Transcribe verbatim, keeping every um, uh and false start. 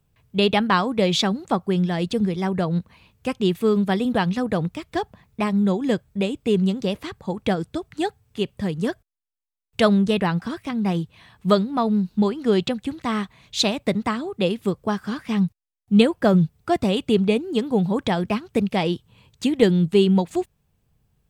Để đảm bảo đời sống và quyền lợi cho người lao động, các địa phương và Liên đoàn Lao động các cấp đang nỗ lực để tìm những giải pháp hỗ trợ tốt nhất, kịp thời nhất. Trong giai đoạn khó khăn này, vẫn mong mỗi người trong chúng ta sẽ tỉnh táo để vượt qua khó khăn. Nếu cần, có thể tìm đến những nguồn hỗ trợ đáng tin cậy, chứ đừng vì một phút